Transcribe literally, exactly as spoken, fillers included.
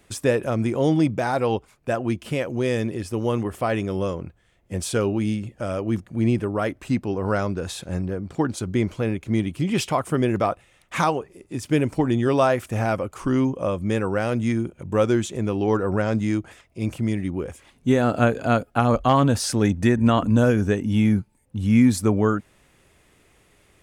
that um, the only battle that we can't win is the one we're fighting alone. And so we uh, we we need the right people around us, and the importance of being planted in a community. Can you just talk for a minute about how it's been important in your life to have a crew of men around you, brothers in the Lord around you in community with? Yeah, I, I, I honestly did not know that you use the word